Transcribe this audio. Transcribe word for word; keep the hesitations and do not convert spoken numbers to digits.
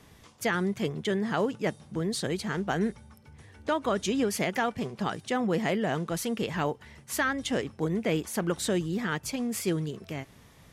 暫停進口日本水產品。多個主要社交平台將會喺兩個星期後刪除本地十六歲以下青少年嘅